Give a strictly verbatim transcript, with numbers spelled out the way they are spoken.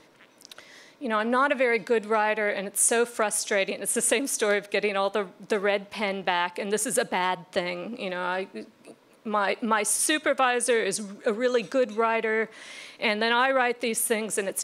You know, I'm not a very good writer, and it's so frustrating. It's the same story of getting all the, the red pen back, and this is a bad thing. You know, I, my, my supervisor is a really good writer, and then I write these things, and it's